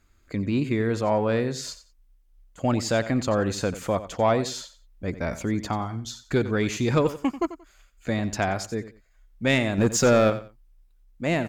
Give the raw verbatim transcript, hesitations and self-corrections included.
can be here as always. twenty seconds, already said fuck twice. Make that three times. Good ratio. Fantastic. Man, it's a... Uh, man,